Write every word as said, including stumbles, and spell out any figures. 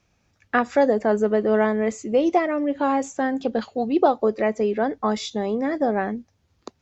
افراد تازه به دوران رسیده‌ای در آمریکا هستند که به خوبی با قدرت ایران آشنایی ندارند.